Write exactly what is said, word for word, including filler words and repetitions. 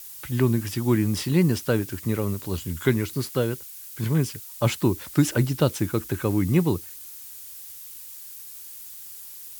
определенной категории населения ставят их в неравное положение? Конечно, ставят. Понимаете? А что? То есть агитации как таковой не было.